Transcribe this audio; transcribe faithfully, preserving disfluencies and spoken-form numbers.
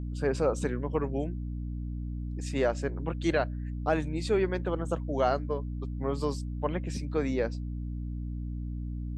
O sea, esa sería un mejor boom si hacen, porque mira, al inicio obviamente van a estar jugando los primeros dos, ponle que cinco días.